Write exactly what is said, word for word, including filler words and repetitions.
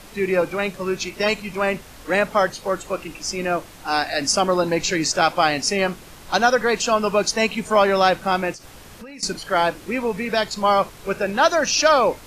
studio. Dwayne Colucci, thank you, Dwayne. Rampart Sportsbook and Casino uh, and Summerlin. Make sure you stop by and see him. Another great show in the books. Thank you for all your live comments. Please subscribe. We will be back tomorrow with another show